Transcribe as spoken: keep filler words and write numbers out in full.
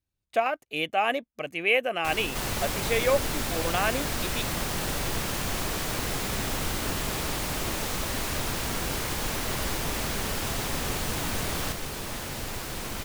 पश्चात् एतानि प्रतिवेदनानि अतिशयोक्तिपूर्णानि इति